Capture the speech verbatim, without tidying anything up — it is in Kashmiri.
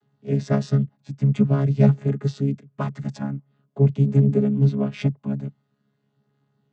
ٲسۍ آسان زِ تِم چھِ واریاہ فرقہٕ سۭتۍ پَتہٕ گژھان کوٚر تِہنٛدٮ۪ن دِلن منٛز وحشت پٲدٕ